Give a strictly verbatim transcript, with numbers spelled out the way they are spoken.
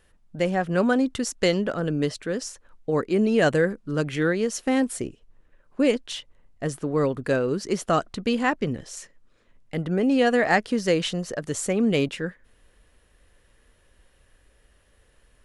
They have no money to spend on a mistress or any other luxurious fancy, which, as the world goes, is thought to be happiness, and many other accusations of the same nature